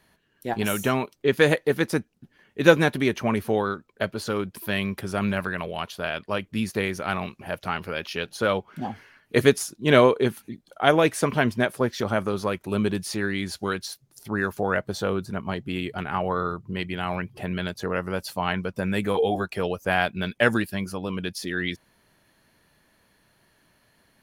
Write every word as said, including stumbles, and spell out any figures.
Yeah. You know, don't if it if it's a it doesn't have to be a twenty-four episode thing because I'm never gonna watch that. Like these days, I don't have time for that shit. So no. if it's you know if I like sometimes Netflix, you'll have those like limited series where it's three or four episodes and it might be an hour, maybe an hour and ten minutes or whatever. That's fine. But then they go overkill with that, and then everything's a limited series.